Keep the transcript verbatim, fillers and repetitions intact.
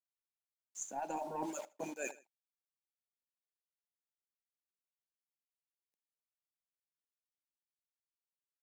السعادة عمرها ما تكون دايما.